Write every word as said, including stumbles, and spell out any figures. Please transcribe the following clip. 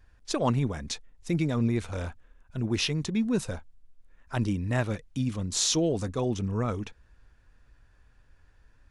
So on he went, thinking only of her, and wishing to be with her. And he never even saw the golden road.